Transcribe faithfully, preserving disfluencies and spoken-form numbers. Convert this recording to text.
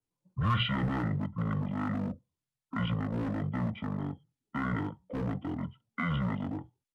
Viisi ja meeleldat inimese elu. Esimene pool on tegutsenud. Teine kommentaarid. Esimesena